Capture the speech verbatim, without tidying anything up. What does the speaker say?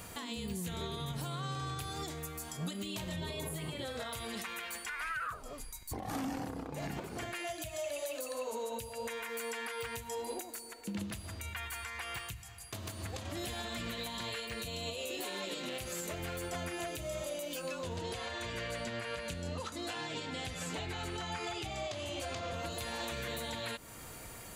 Lion song with the other lions singing along.